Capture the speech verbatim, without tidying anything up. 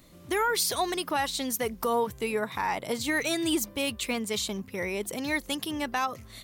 There are so many questions that go through your head as you're in these big transition periods and you're thinking about